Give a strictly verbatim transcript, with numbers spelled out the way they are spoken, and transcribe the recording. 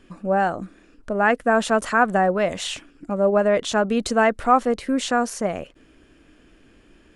Well, belike thou shalt have thy wish, although whether it shall be to thy profit who shall say?